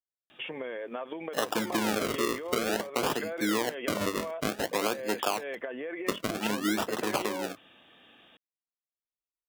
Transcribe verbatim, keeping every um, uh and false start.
να δούμε το θέμα του γεωργίου, για παράδειγμα, σε καλλιέργειες που